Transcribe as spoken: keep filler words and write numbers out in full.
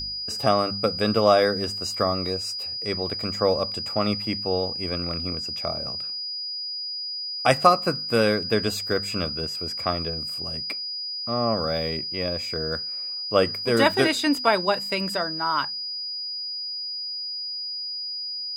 This talent, but Vendelire is the strongest, able to control up to twenty people even when he was a child. I thought that the their description of this was kind of like, all right, yeah, sure. Like they're, definitions they're... by what things are not.